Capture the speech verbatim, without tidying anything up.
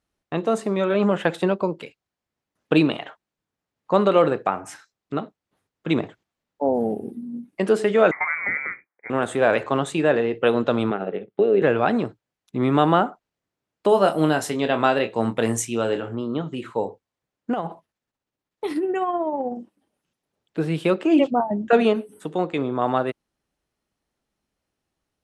Entonces mi organismo reaccionó ¿con qué? Primero, con dolor de panza, ¿no? Primero. Oh. Entonces yo, en una ciudad desconocida, le pregunto a mi madre, ¿puedo ir al baño? Y mi mamá, toda una señora madre comprensiva de los niños, dijo, no. No. Entonces dije, ok, está bien. Supongo que mi mamá... De